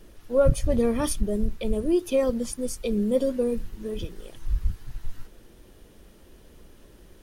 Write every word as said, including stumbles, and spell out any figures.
Works with her husband in a retail business in Middleburg, Virginia.